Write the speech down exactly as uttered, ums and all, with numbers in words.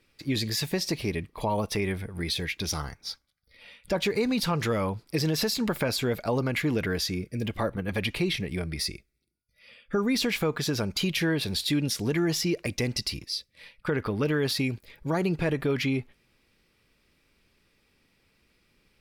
using sophisticated qualitative research designs. Doctor Amy Tondreau is an assistant professor of elementary literacy in the Department of Education at U M B C. Her research focuses on teachers' and students' literacy identities, critical literacy, writing pedagogy,